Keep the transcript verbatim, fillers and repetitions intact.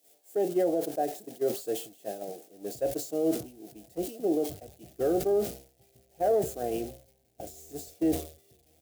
Fred here, welcome back to the Gear Obsession channel. In this episode, we will be taking a look at the Gerber Paraframe Assisted